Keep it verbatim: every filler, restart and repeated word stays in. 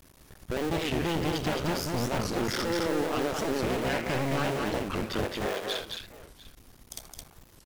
Wenn nicht wenig das Wissen, was im Schulung aller unsere Werke hineineingebildet wird.